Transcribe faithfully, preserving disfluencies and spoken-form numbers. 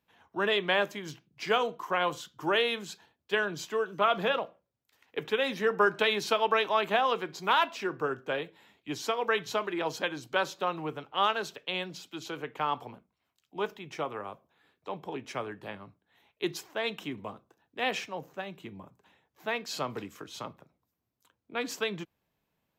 Renee Matthews, Joe Kraus-Graves, Darren Stewart, and Bob Hiddle. If today's your birthday, you celebrate like hell. If it's not your birthday, you celebrate somebody else had his best done with an honest and specific compliment. Lift each other up. Don't pull each other down. It's Thank You Month, National Thank You Month. Thank somebody for something. Nice thing to